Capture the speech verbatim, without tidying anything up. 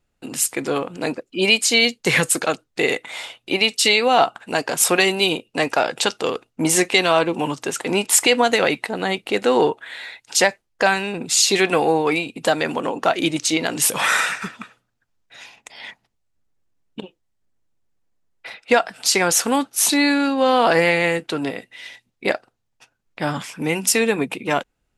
んですけど、なんか、イリチってやつがあって、イリチは、なんか、それに、なんか、ちょっと水気のあるものっていうんですか、煮付けまではいかないけど、若干汁の多い炒め物がイリチなんですよ。いや、違う。そのつゆは、えーっとね、いや、いや、めんつゆでもいけ、いや、